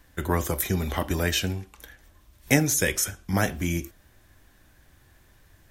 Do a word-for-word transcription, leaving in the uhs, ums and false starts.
the growth of human population, insects might be